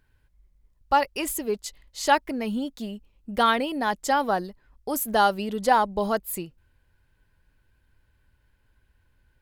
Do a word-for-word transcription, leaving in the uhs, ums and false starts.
ਪਰ ਇਸ ਵਿਚ ਸ਼ੱਕ ਨਹੀਂ ਕੀ ਗਾਣੇ-ਨਾਚਾਂ ਵੱਲ ਉਸ ਦਾ ਵੀ ਰੁਝਾਅ ਬਹੁਤ ਸੀ.